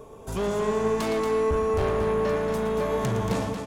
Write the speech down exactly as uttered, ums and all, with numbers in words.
Fool.